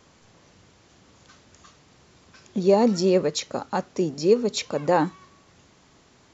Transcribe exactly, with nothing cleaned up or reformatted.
я девочка а ты девочка да